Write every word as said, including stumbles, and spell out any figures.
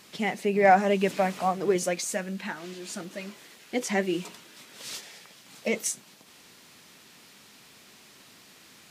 can't figure out how to get back on. That weighs like seven pounds or something. It's heavy. It's